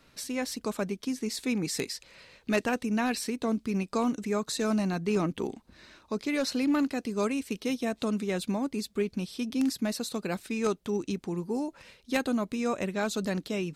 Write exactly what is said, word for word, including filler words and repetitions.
συκοφαντικής δυσφήμισης μετά την άρση των ποινικών διώξεων εναντίον του. Ο κύριος Λίμαν κατηγορήθηκε για τον βιασμό της Britney Higgins μέσα στο γραφείο του Υπουργού, για τον οποίο εργάζονταν και οι